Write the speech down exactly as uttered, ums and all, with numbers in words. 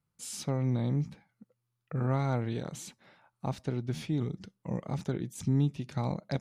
surnamed Rarias after the field, or after its mythical eponym.